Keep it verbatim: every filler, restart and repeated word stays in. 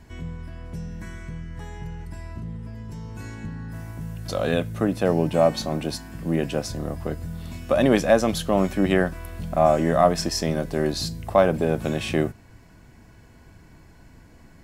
So I did a pretty terrible job, so I'm just readjusting real quick. But anyways, as I'm scrolling through here, uh, you're obviously seeing that there's quite a bit of an issue.